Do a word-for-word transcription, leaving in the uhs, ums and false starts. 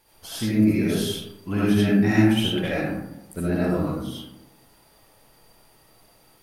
Sindius lives in Amsterdam, the Netherlands.